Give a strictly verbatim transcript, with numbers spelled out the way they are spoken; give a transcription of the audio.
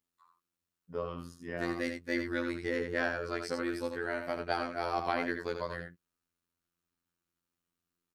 Those, yeah. They, they, they really did, yeah. It was like somebody was looking around and found a, down, uh, a binder clip on there.